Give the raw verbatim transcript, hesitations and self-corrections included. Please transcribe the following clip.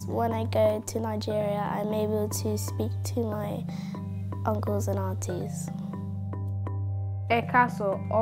When I go to Nigeria, I'm able to speak to my uncles and aunties. Ekaso.